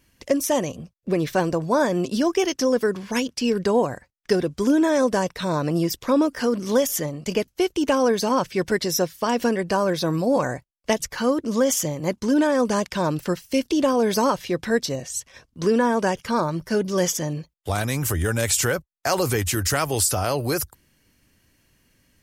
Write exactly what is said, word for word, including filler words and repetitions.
And setting. When you find the one, you'll get it delivered right to your door. Go to Blue Nile dot com and use promo code LISTEN to get fifty dollars off your purchase of five hundred dollars or more. That's code LISTEN at Blue Nile dot com for fifty dollars off your purchase. Blue Nile dot com, code LISTEN. Planning for your next trip? Elevate your travel style with